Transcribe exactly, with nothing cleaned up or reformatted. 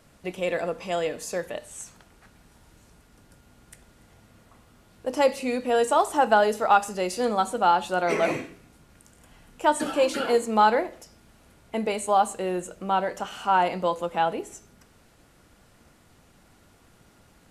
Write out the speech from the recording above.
indicator of a paleo surface. The type two paleosalts have values for oxidation and lessivage that are low. Calcification is moderate, and base loss is moderate to high in both localities.